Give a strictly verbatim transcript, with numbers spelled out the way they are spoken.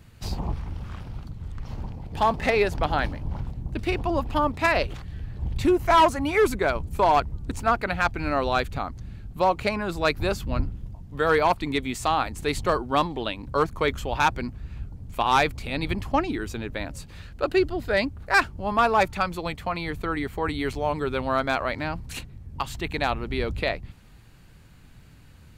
Pompeii is behind me. The people of Pompeii, two thousand years ago, thought it's not going to happen in our lifetime. Volcanoes like this one very often give you signs. They start rumbling. Earthquakes will happen five, ten, even twenty years in advance. But people think, ah, well, my lifetime's only twenty or thirty or forty years longer than where I'm at right now. I'll stick it out, it'll be okay.